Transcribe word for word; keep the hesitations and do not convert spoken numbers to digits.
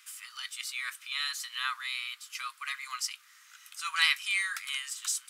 It lets you see your F P S and an outrage, choke, whatever you want to see. So what I have here is just some